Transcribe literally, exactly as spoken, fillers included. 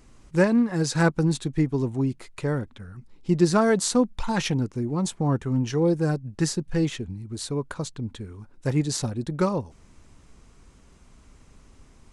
Then, as happens to people of weak character, he desired so passionately once more to enjoy that dissipation he was so accustomed to that he decided to go.